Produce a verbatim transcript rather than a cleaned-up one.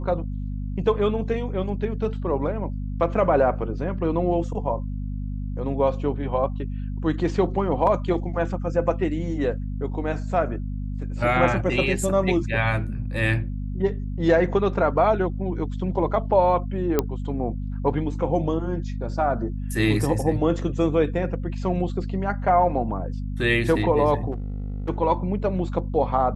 Então, eu não tenho, eu não tenho tanto problema. Para trabalhar, por exemplo, eu não ouço rock. Eu não gosto de ouvir rock, porque se eu ponho rock, eu começo a fazer a bateria, eu começo, sabe? Você ah, começa a prestar atenção na pegada. música. É. E, e aí, quando eu trabalho, eu, eu costumo colocar pop, eu costumo ouvir música romântica, sabe? Sim, música sim, romântica sim. dos anos oitenta, porque são músicas que me acalmam mais. Sim, se eu sim, coloco, sim. eu coloco muita música porrada